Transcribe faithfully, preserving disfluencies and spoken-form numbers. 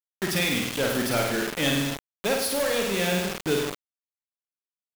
retaining Jeffrey Tucker. And that story at the end, the